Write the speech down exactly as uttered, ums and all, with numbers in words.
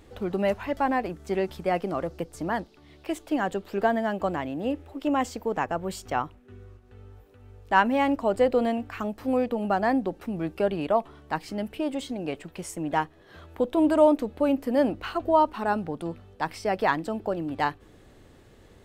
돌돔의 활발한 입지를 기대하긴 어렵겠지만 캐스팅 아주 불가능한 건 아니니 포기 마시고 나가보시죠. 남해안 거제도는 강풍을 동반한 높은 물결이 일어 낚시는 피해주시는 게 좋겠습니다. 보통 들어온 두 포인트는 파고와 바람 모두 낚시하기 안정권입니다.